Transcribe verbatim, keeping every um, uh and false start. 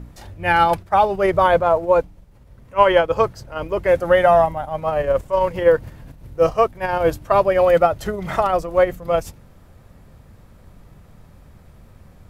now, probably by about what, oh yeah, the hooks, I'm looking at the radar on my, on my uh, phone here. The hook now is probably only about two miles away from us.